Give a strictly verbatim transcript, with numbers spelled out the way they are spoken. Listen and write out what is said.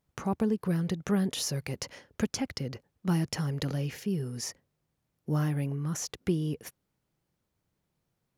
properly grounded branch circuit protected by a time delay fuse. Wiring must be